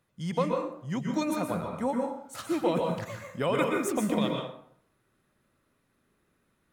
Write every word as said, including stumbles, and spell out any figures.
이 번 육군사관학교, 삼 번 여름성경학교.